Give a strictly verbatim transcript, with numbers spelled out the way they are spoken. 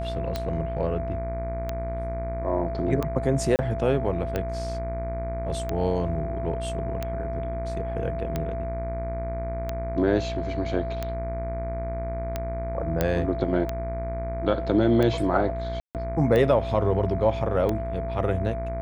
افصل اصلا من الحوارات دي. اه تيجي تمام. نروح مكان سياحي طيب ولا فاكس؟ اسوان والاقصر والحاجات السياحيه الجميله دي، ماشي مفيش مشاكل، ولا ايه؟ كله تمام. لا تمام ماشي معاك. تكون بعيده وحر برضو، الجو حر قوي، هيبقى حر هناك.